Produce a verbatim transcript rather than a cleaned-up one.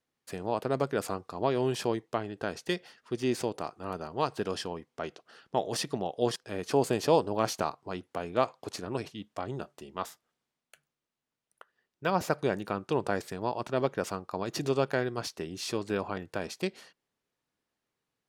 戦は渡辺明三冠はよんしょういっぱいに対して藤井聡太七段はゼロしょういっぱいと、まあ、惜しくも、えー、挑戦者を逃した、まあ、いっぱいがこちらのいっぱいになっています。永瀬拓矢二冠との対戦は渡辺明三冠は一度だけありましていっしょうぜろはいに対して